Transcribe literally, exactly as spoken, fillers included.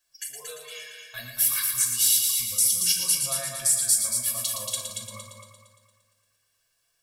wurde ein Fachgesicht, dem was zugestoßen sei, bis dessen Namen vertraute gute Gott.